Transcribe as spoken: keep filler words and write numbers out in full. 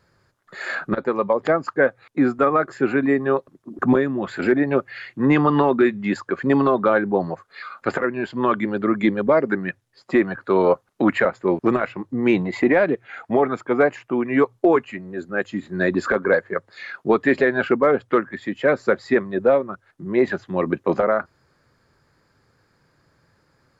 Нателла Балканская издала, к сожалению, к моему сожалению, немного дисков, немного альбомов. По сравнению с многими другими бардами, с теми, кто участвовал в нашем мини-сериале, можно сказать, что у нее очень незначительная дискография. Вот, если я не ошибаюсь, только сейчас, совсем недавно, месяц, может быть, полтора,